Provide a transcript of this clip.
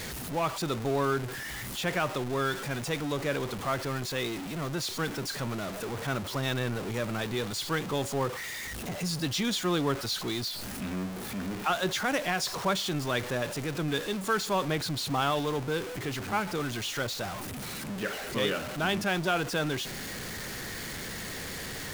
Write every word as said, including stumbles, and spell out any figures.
walk to the board, check out the work, kind of take a look at it with the product owner and say, you know, this sprint that's coming up that we're kind of planning, that we have an idea of a sprint goal for, is the juice really worth the squeeze? Mm-hmm. Uh, try to ask questions like that to get them to, and first of all, it makes them smile a little bit because your product owners are stressed out. Yeah. Okay? Oh, yeah. Nine times out of ten, there's